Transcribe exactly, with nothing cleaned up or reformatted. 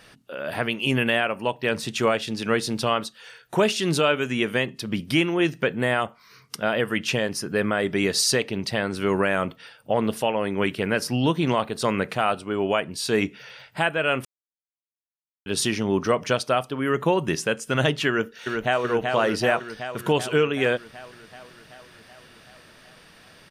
uh, having in and out of lockdown situations in recent times. Questions over the event to begin with, but now uh, every chance that there may be a second Townsville round on the following weekend. That's looking like it's on the cards. We will wait and see how that unfolds. The decision will drop just after we record this. That's the nature of how it all plays out. Of course, earlier...